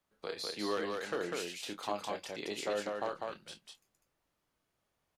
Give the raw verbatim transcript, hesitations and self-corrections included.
you are encouraged to contact the H R department.